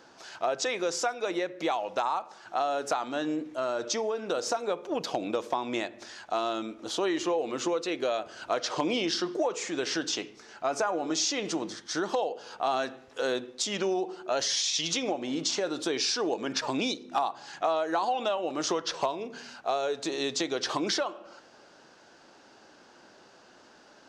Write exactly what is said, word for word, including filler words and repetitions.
呃，这个三个也表达呃咱们呃救恩的三个不同的方面。嗯、呃，所以说我们说这个呃诚意是过去的事情。啊、呃，在我们信主之后，啊 呃, 呃，基督呃洗净我们一切的罪，是我们诚意啊。呃，然后呢，我们说成呃这这个成圣。